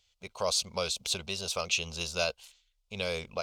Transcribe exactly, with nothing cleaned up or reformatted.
across most sort of business functions is that, you know, like